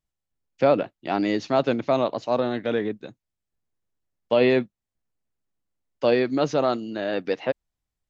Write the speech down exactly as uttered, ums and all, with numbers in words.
فعلا يعني سمعت ان فعلا الاسعار هنا غاليه جدا. طيب. طيب مثلا، آه، بتحب